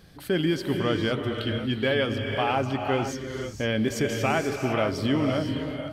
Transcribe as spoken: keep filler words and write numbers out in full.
Feliz que o projeto, que ideias básicas é, necessárias para o Brasil, né?